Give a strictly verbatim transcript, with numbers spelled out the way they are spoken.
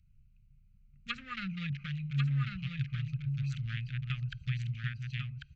Wasn't one I was really trending, but wasn't one I was really trending, but the stories I thought was quite interesting.